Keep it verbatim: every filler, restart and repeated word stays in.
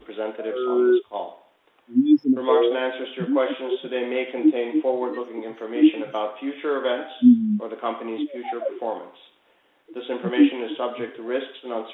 representatives on this call. Remarks and answers to your questions today may contain forward-looking information about future events or the company's future performance. This information is subject to risks and uncertainties